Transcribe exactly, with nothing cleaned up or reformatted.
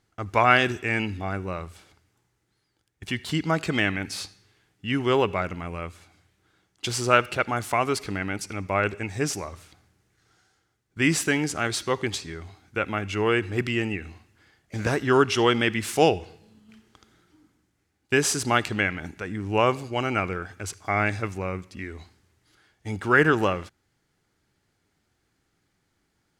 Abide in my love. If you keep my commandments, you will abide in my love, just as I have kept my Father's commandments and abide in his love. These things I have spoken to you, that my joy may be in you, and that your joy may be full. This is my commandment, that you love one another as I have loved you. In greater love,